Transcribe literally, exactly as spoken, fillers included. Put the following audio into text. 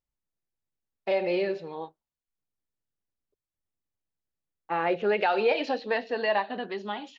É mesmo? Ai, que legal. E é isso, acho que vai acelerar cada vez mais